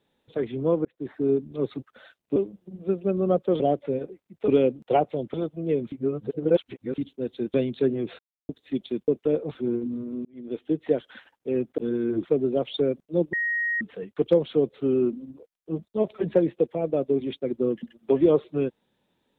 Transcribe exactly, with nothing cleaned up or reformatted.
zimowych tych osób ze względu na to, że prace, które tracą, to nie wiem, fizyczne czy ograniczenie w produkcji, czy to te w inwestycjach, to wtedy zawsze no więcej. Począwszy od, no, od końca listopada do gdzieś tak do, do wiosny,